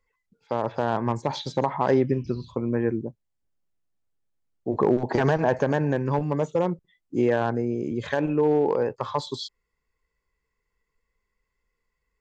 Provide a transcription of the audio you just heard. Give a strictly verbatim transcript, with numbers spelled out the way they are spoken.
ف- فما انصحش صراحة أي بنت تدخل المجال ده. وك- وكمان أتمنى إن هم مثلا يعني يخلوا تخصص